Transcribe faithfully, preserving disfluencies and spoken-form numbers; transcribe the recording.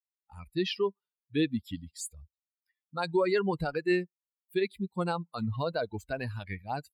ارتش رو به ویکیلیکس داد. مگوایر معتقده فکر میکنم آنها در گفتن حقیقت